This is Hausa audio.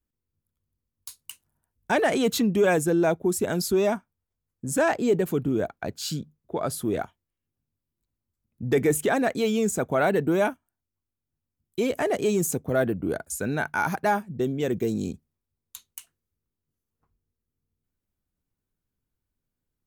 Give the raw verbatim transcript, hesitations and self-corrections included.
Ana iya cin doya zalla ko sai an soya? Za a iya dafa doya a ci ko a soya. Da gaske ana iya yin sakwara da doya? Eh, ana iya yin sakwara da doya, sannan a haɗa da miyar ganye.